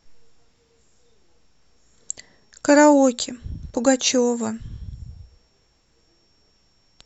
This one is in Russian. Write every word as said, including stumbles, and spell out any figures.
караоке пугачева